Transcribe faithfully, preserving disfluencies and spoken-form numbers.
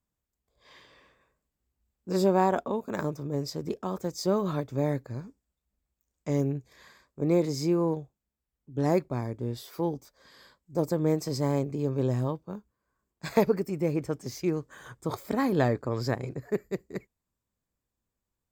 Dus er waren ook een aantal mensen die altijd zo hard werken. En wanneer de ziel blijkbaar dus voelt dat er mensen zijn die hem willen helpen, heb ik het idee dat de ziel toch vrij lui kan zijn.